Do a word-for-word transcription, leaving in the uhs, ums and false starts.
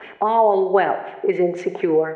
Our wealth is insecure.